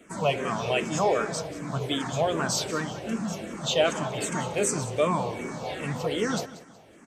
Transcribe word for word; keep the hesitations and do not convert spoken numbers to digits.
like uh, like yours, would be more or less straight. The shaft would be straight. This is bowed, and for years